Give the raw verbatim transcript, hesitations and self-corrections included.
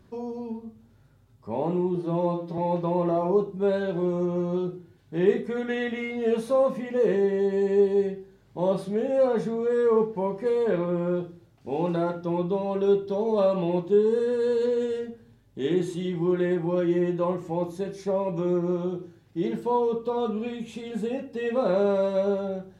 Quand nous entrons dans la haute mer et que les lignes sont filées, on se met à jouer au poker en attendant le temps à monter. Et si vous les voyez dans le fond de cette chambre, ils font autant de bruit qu'ils étaient vingt.